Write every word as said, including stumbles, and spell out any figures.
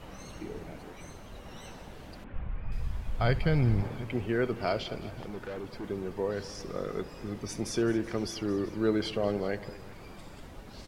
the organization. I can I can hear the passion and the gratitude in your voice. Uh, the, the sincerity comes through really strong, Mike.